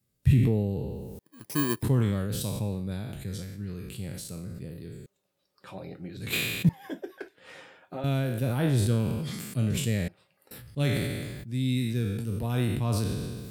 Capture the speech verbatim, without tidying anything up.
people, recording artists, I'll call them that because I really can't stomach the idea of calling it music. uh, that I just don't understand. Like the the the body positive